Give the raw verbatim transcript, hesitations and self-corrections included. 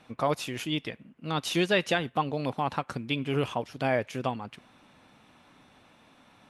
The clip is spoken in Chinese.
很高其实是一点。那其实在家里办公的话，它肯定就是好处大家也知道嘛，就